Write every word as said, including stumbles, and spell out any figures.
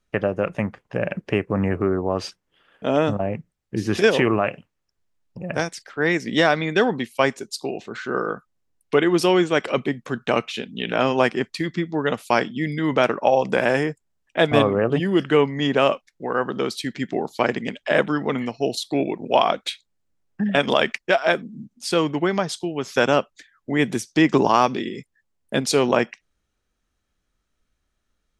kid, I don't think that people knew who he was. Uh, Like, he's just too Still, light. Yeah. that's crazy. Yeah, I mean, there would be fights at school for sure, but it was always like a big production, you know? Like if two people were gonna fight, you knew about it all day, and Oh, then really? you would go meet up wherever those two people were fighting, and everyone in the whole school would watch. And like, yeah, and so the way my school was set up, we had this big lobby, and so like